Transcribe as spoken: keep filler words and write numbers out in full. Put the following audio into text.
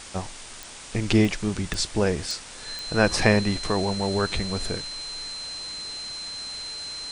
know, Engage movie displays, and that's handy for when we're working with it.